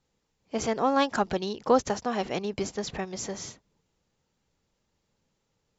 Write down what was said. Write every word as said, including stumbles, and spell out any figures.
as an online company Ghost does not have any business premises